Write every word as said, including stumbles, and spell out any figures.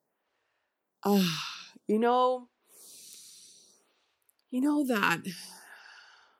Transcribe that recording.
uh, you know, you know that